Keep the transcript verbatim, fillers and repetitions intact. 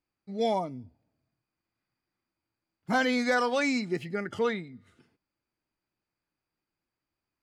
one. Honey, you got to leave if you're going to cleave.